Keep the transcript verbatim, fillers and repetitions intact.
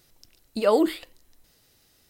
Jól.